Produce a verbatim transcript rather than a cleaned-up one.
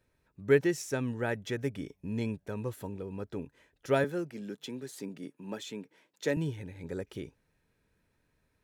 British ꯁꯥꯝꯔꯥꯖ꯭ꯌꯗꯒꯤ ꯅꯤꯡꯇꯝꯕ ꯐꯪꯂꯕ ꯃꯇꯨꯡ ꯇ꯭ꯔꯥꯏꯕꯦꯜꯒꯤ ꯂꯨꯆꯤꯡꯕꯁꯤꯡꯒꯤ ꯃꯁꯤꯡ ꯆꯅꯤ ꯍꯦꯟꯅ ꯍꯦꯟꯒꯠꯂꯛꯈꯤ꯫